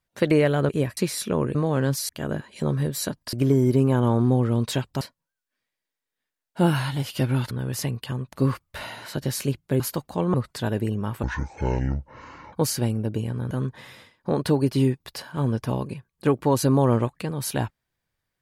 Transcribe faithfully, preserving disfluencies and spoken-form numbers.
Fördelade eksysslor morgonskade genom huset. Gliringarna om morgontrötta. Ah, lika bra att över sängkant gå upp så att jag slipper Stockholm, muttrade Vilma för sig själv och svängde benen. Hon tog ett djupt andetag, drog på sig morgonrocken och släppte